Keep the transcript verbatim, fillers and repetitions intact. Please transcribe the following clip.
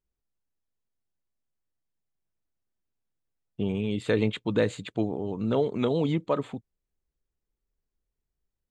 Sim, e se a gente pudesse, tipo, não, não ir para o futuro.